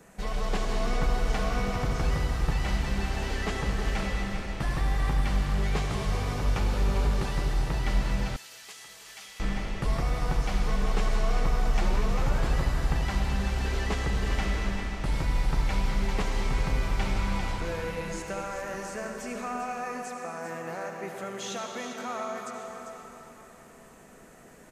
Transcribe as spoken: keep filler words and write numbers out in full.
Empty hearts, buying happy from shopping carts.